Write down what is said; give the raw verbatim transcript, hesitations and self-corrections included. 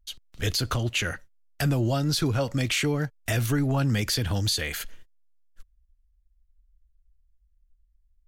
It's a culture. And the ones who help make sure everyone makes it home safe.